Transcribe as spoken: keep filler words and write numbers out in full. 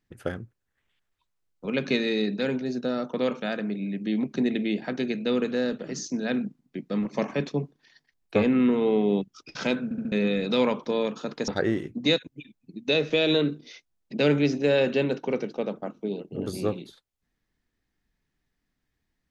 فاهم. بقول لك الدوري الانجليزي ده اقوى دوري في العالم، اللي بي ممكن اللي بيحقق الدوري ده بحس ان العيال بيبقى من فرحتهم صح. كأنه خد دوري ابطال، خد كاس. ده حقيقي. دي ده فعلا الدوري الانجليزي ده جنة كرة القدم حرفيا يعني. بالظبط.